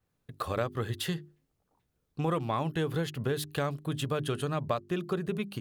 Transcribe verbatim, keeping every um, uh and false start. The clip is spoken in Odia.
ଖରାପ ରହିଛି? ମୋର ମାଉଣ୍ଟ ଏଭରେଷ୍ଟ ବେସ୍ କ୍ୟାମ୍ପକୁ ଯିବା ଯୋଜନା ବାତିଲ କରିଦେବି କି?